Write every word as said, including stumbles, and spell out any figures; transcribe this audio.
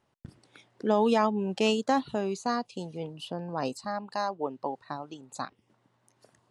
老友唔記得去沙田源順圍參加緩步跑練習